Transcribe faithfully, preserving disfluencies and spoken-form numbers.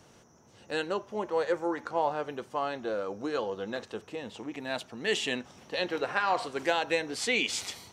And at no point do I ever recall having to find a will or their next of kin so we can ask permission to enter the house of the goddamn deceased.